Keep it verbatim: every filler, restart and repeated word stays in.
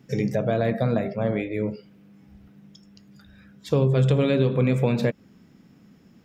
click the bell icon, like my video. So first of all guys, open your phone setting.